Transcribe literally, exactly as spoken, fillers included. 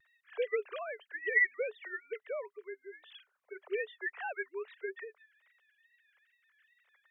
Several times the young investor looked out of the windows, but where's the cabin was fitted?